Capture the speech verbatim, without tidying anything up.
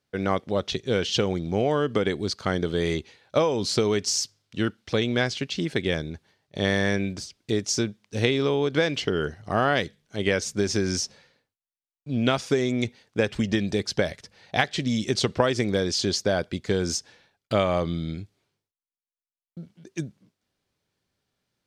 they're not watching, uh, showing more, but it was kind of a, oh, so it's, you're playing Master Chief again, and it's a Halo adventure. All right, I guess this is nothing that we didn't expect. Actually, it's surprising that it's just that, because um, it,